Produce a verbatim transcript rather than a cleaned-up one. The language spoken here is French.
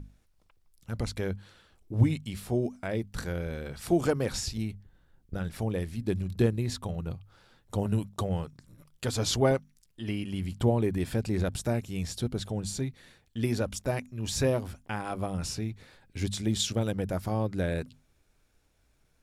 Hein, parce que, oui, il faut être... Euh, faut remercier, dans le fond, la vie de nous donner ce qu'on a. Qu'on nous, qu'on, que ce soit les, les victoires, les défaites, les obstacles et ainsi de suite, parce qu'on le sait, les obstacles nous servent à avancer. J'utilise souvent la métaphore de la,